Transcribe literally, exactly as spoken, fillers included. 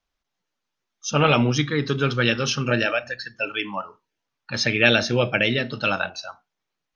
Sona la música i tots els balladors són rellevats excepte el rei moro, que seguirà la seua parella tota la dansa.